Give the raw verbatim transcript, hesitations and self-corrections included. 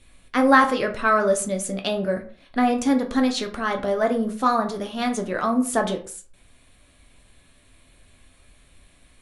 I laugh at your powerlessness and anger, and I intend to punish your pride by letting you fall into the hands of your own subjects.